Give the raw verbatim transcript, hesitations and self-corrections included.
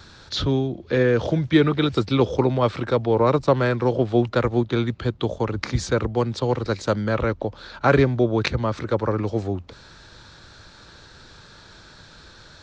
so eh gompieno ke letsatsi le golo mo Afrika Borwa re tsamayeng re go vote re vote le diphetogo re tlise re bontsha gore re tla tlisa mmereko a re embo botlhe mo Afrika Borwa le go vote